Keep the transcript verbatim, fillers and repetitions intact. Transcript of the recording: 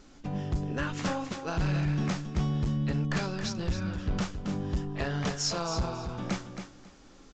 Not for life and colors new, and it's all